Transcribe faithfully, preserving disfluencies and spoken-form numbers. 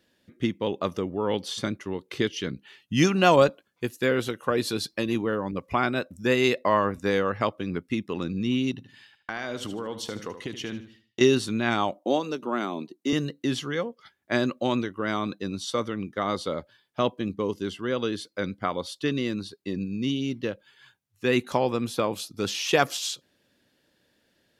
people of the world's central kitchen. You know it. If there's a crisis anywhere on the planet, they are there helping the people in need, as World Central Kitchen is now on the ground in Israel and on the ground in southern Gaza, helping both Israelis and Palestinians in need. They call themselves the chefs